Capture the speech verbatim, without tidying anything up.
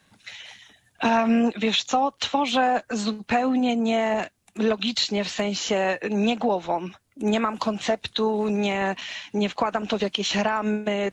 Um, wiesz co, tworzę zupełnie nie logicznie, w sensie nie głową. Nie mam konceptu, nie, nie wkładam to w jakieś ramy,